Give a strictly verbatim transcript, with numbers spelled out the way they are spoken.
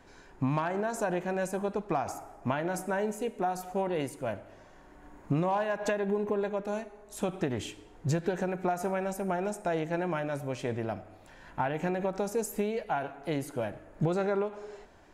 Minus আর এখানে আছে কত plus minus nine C plus four এ স্কোয়ার, নয় আর চারে গুণ করলে কত হয় ছত্রিশ, যেহেতু এখানে প্লাসে মাইনাসে মাইনাস তাই এখানে মাইনাস বসিয়ে দিলাম, আর এখানে কত আছে সি আর এ স্কোয়ার, বোঝা গেল।